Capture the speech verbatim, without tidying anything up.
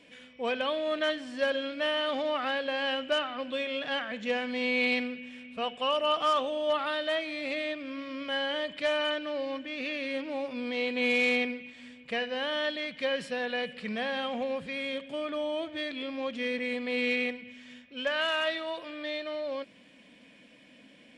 ولو نزلناه على بعض الأعجمين فقرأه عليهم ما كانوا به مؤمنين كذلك سلكناه في قلوب المجرمين لا يؤمنون